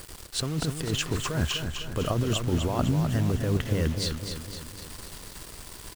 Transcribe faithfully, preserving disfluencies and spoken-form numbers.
Some of the fish were fresh, but others were rotten and without heads.